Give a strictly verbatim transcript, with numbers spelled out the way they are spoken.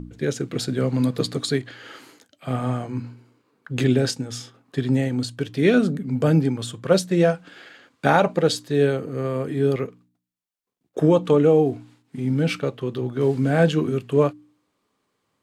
Ir prasidėjo mano tas toksai um, gilesnis tyrinėjimas pirties, bandymas suprasti ją, perprasti uh, ir kuo toliau į mišką, tuo daugiau medžių ir tuo